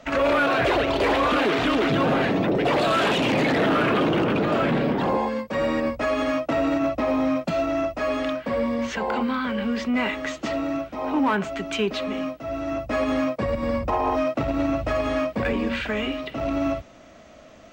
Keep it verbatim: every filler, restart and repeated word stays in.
So come on, who's next? Who wants to teach me? Are you afraid?